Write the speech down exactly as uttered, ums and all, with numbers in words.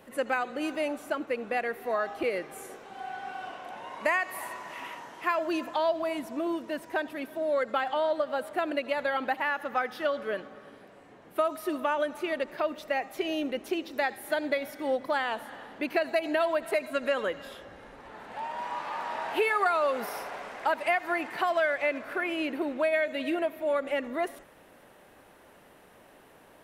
It's about leaving something better for our kids. That's how we've always moved this country forward, by all of us coming together on behalf of our children. Folks who volunteer to coach that team, to teach that Sunday school class, because they know it takes a village. Heroes of every color and creed who wear the uniform and risk